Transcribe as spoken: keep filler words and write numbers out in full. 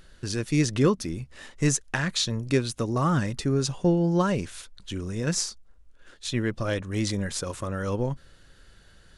As if he is guilty, his action gives the lie to his whole life, Julius, she replied, raising herself on her elbow.